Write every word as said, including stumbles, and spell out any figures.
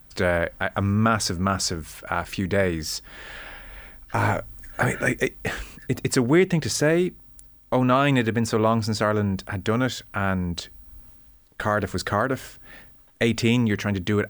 Uh, a massive, massive uh, few days. Uh, I mean, like, it, it, it's a weird thing to say. oh nine, it had been so long since Ireland had done it, and Cardiff was Cardiff. eighteen, you're trying to do it